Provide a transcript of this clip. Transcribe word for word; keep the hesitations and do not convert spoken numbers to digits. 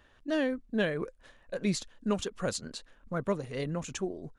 No, no, at least not at present. My brother here, not at all.